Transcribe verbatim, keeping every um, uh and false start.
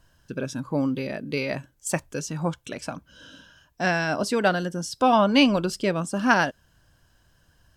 recension, det, det sätter sig hårt liksom. Uh, och så gjorde han en liten spaning och då skrev han så här.